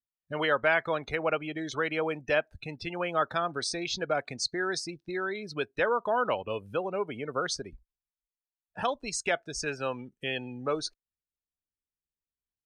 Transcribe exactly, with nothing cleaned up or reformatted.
And we are back on K Y W News Radio In Depth, continuing our conversation about conspiracy theories with Derek Arnold of Villanova University. Healthy skepticism in most